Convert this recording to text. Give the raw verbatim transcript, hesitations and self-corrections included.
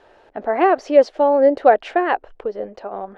And perhaps he has fallen into a trap, put in Tom.